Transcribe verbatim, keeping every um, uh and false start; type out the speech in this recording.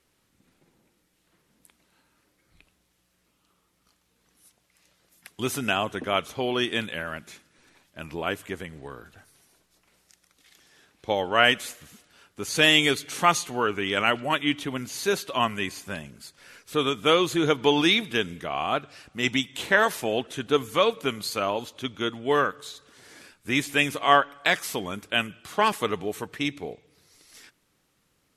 Listen now to God's holy, inerrant, and life-giving word. Paul writes, the saying is trustworthy, and I want you to insist on these things, so that those who have believed in God may be careful to devote themselves to good works. These things are excellent and profitable for people.